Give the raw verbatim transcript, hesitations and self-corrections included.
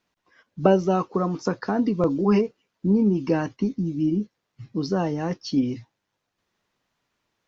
bazakuramutsa kandi baguhe n'imigati ibiri uzayakire